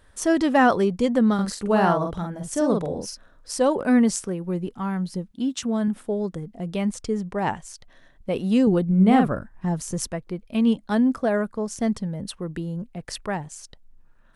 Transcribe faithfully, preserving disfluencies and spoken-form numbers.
So devoutly did the monks dwell upon the syllables, so earnestly were the arms of each one folded against his breast, that you would never have suspected any unclerical sentiments were being expressed.